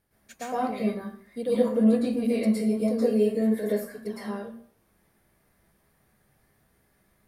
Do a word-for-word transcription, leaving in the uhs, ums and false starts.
Sparpläne, jedoch benötigen wir intelligente Regeln für das Kapital.